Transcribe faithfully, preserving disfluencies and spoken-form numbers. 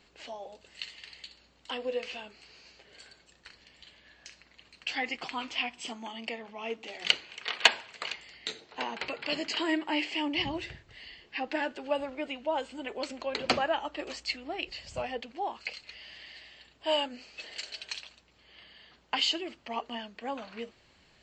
fall, I would have um, tried to contact someone and get a ride there. Uh, but by the time I found out how bad the weather really was and that it wasn't going to let up, it was too late, so I had to walk. Um, I should have brought my umbrella, really.